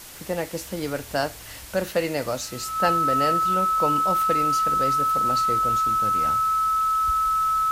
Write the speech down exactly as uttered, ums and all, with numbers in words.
tenen aquesta llibertat per fer-hi negocis, tant venent-lo com oferint serveis de formació i consultoria.